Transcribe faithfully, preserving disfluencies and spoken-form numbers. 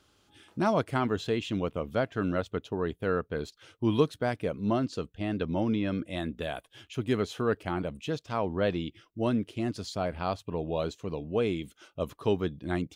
Now a conversation with a veteran respiratory therapist who looks back at months of pandemonium and death. She'll give us her account of just how ready one Kansas side hospital was for the wave of COVID nineteen